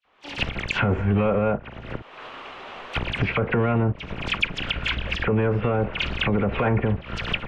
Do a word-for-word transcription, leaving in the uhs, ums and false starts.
How's it like that? Just fuck around and go on the other side. I'm gonna flank him.